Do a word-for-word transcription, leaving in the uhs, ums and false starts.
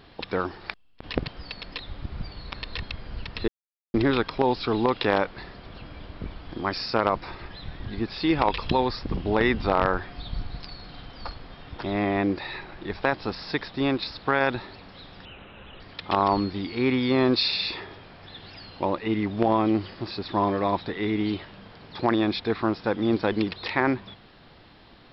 up there. Okay, and here's a closer look at my setup. You can see how close the blades are, and if that's a sixty inch spread, um, the eighty inch, well eighty-one, let's just round it off to eighty, twenty inch difference, that means I'd need ten